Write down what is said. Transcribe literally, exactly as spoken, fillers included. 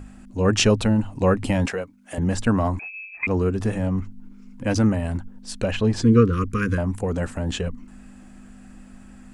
Lord Chiltern, Lord Cantrip, and Mister Monk alluded to him as a man specially singled out by them for their friendship.